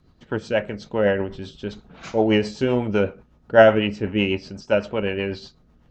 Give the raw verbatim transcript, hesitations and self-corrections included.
per second squared, which is just what we assume the gravity to be, since that's what it is